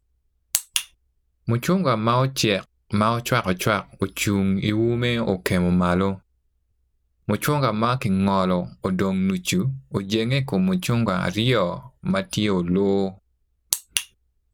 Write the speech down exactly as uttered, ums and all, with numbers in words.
Mucungwa ma ocek ma ocwak ocwak ocung i ume okemo malo. Mucungwa ma kingolo odong nucu ojenge i kom mucungwa aryo ma tye olu.